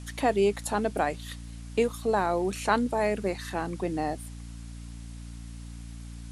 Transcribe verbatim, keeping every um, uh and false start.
Cerrig Tan y Braich, uwchlaw Llanfair Fechan, Gwynedd.